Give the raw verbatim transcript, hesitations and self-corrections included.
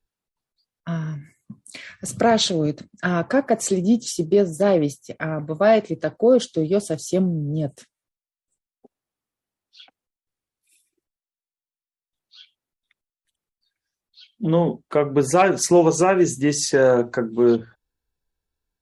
Спрашивают, а как отследить в себе зависть? А бывает ли такое, что ее совсем нет? Ну, как бы за, слово зависть здесь как бы